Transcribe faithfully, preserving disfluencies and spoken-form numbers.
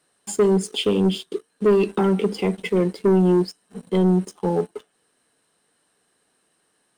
since changed the architecture to use N T O P.